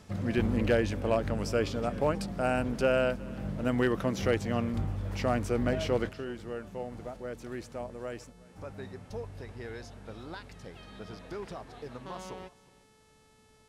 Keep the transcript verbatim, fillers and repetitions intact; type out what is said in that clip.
We didn't engage in polite conversation at that point, and uh, and then we were concentrating on trying to make sure the crews were informed about where to restart the race. But the important thing here is the lactate that has built up in the muscle.